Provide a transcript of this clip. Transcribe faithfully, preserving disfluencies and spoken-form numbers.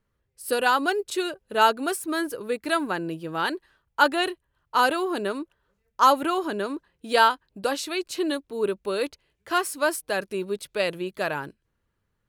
سوارمَن چھُ راگمَس منٛز وکرم وننہٕ یِوان اگر آروہنم، اوروہنم یا دۄشوے چھِنہٕ پوٗرٕ پٲٹھۍ کھس وَس ترتیبٕچ پیروی کران۔